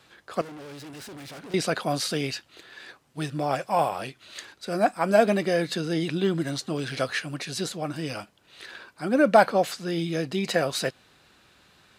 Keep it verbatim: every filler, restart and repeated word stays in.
kind of noise in this image. At least I can't see it with my eye. So I'm now going to go to the luminance noise reduction, which is this one here. I'm going to back off the uh, detail set.